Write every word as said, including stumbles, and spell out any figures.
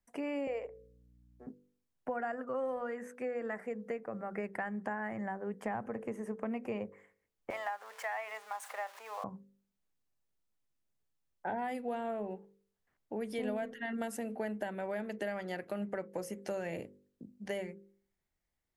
que por algo es que la gente como que canta en la ducha, porque se supone que en la ducha eres más creativo. Ay, wow. Oye, lo voy a Sí. tener más en cuenta. Me voy a meter a bañar con propósito de, de